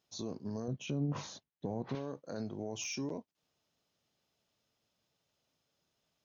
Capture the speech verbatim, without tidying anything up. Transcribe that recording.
the merchant's daughter, and was sure.